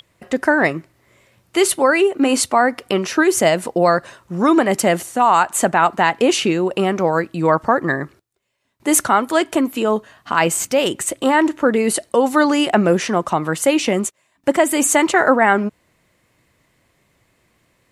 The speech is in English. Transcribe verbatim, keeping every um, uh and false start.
occurring. This worry may spark intrusive or ruminative thoughts about that issue and or your partner. This conflict can feel high stakes and produce overly emotional conversations because they center around